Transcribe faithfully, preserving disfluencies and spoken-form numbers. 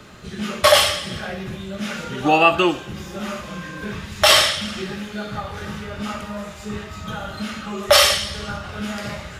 Głowa w dół.